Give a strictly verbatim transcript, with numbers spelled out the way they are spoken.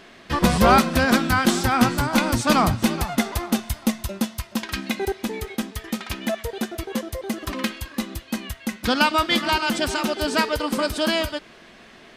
joacă nașa, nașa. De la mămica la ce s-a botezat pentru frățărie.